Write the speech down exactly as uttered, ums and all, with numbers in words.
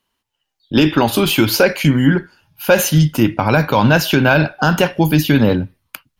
Les plans sociaux s'accumulent, facilités par l'accord national interprofessionnel.